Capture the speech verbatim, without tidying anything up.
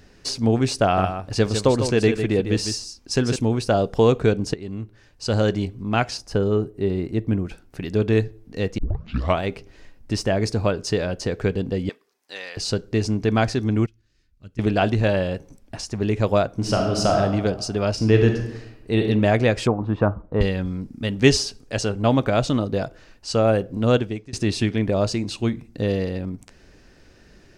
Movistar, ja, altså jeg forstår, jeg forstår det slet ikke, fordi at hvis, hvis selv hvis Movistar havde prøvet at køre den til enden, så havde de max taget øh, et minut, fordi det var det, at de har ikke det stærkeste hold til at, til at køre den der hjem. Så det er sådan, det er max et minut, og det ville aldrig have, altså det ville ikke have rørt den samlede sejr alligevel, så det var sådan lidt et, et, en mærkelig aktion, synes jeg. Øhm, men hvis, altså når man gør sådan noget der, så noget af det vigtigste i cykling, det er også ens ry. Øhm,